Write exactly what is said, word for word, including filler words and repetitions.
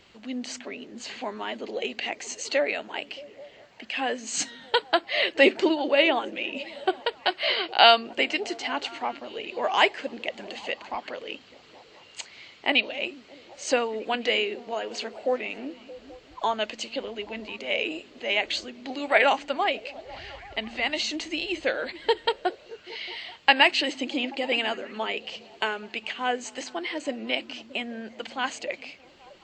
windscreens for my little Apex stereo mic because they blew away on me. um, they didn't attach properly, or I couldn't get them to fit properly. Anyway, so one day while I was recording, on a particularly windy day, they actually blew right off the mic and vanished into the ether. I'm actually thinking of getting another mic um, because this one has a nick in the plastic.